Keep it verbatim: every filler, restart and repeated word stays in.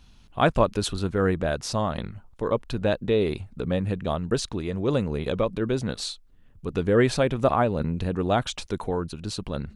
I thought this was a very bad sign, for up to that day the men had gone briskly and willingly about their business, but the very sight of the island had relaxed the cords of discipline.